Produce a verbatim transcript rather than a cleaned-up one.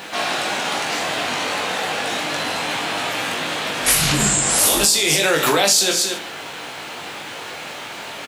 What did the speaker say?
I want to see a hitter aggressive.